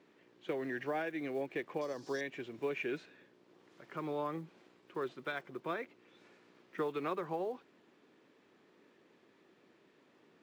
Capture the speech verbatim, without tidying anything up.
So when you're driving, it won't get caught on branches and bushes. I come along towards the back of the bike, drilled another hole,